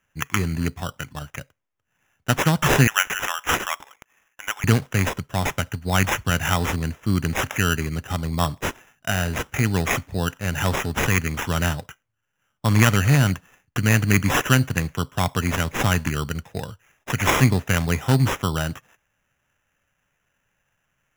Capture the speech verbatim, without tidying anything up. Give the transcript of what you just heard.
in the apartment market. That's not to say renters aren't struggling, and that we don't face the prospect of widespread housing and food insecurity in the coming months, as payroll support and household savings run out. On the other hand, demand may be strengthening for properties outside the urban core, such as single-family homes for rent